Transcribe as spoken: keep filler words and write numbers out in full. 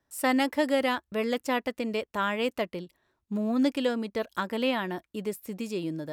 സനഘഗര വെള്ളച്ചാട്ടത്തിന്റെ താഴേത്തട്ടിൽ മൂന്ന് കിലോമീറ്റർ അകലെയാണ് ഇത് സ്ഥിതി ചെയ്യുന്നത്.